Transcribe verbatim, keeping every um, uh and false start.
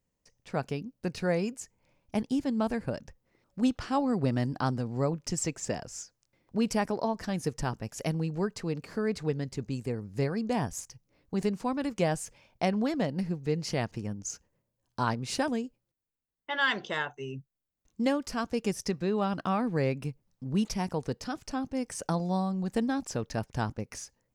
trucking, the trades, and even motherhood. We power women on the road to success. We tackle all kinds of topics, and we work to encourage women to be their very best with informative guests and women who've been champions. I'm Shelley. And I'm Kathy. No topic is taboo on our rig. We tackle the tough topics along with the not-so-tough topics.